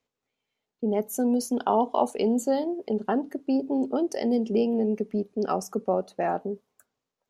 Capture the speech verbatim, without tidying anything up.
Die Netze müssen auch auf Inseln, in Randgebieten und in entlegenen Gebieten ausgebaut werden.